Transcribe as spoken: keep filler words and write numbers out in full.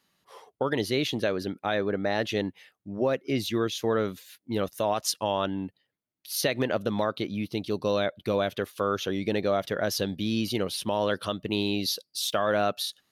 organizations, I was I would imagine. What is your sort of, you know, thoughts on segment of the market you think you'll go at, go after first? Are you going to go after S M Bs, you know, smaller companies, startups?